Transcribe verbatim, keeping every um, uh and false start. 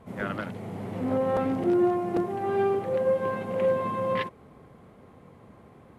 Yeah, in a minute.